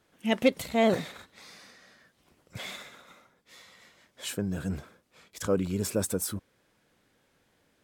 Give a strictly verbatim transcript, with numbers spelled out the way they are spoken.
Herr Petrell. Schwinderin, ich traue dir jedes Laster zu.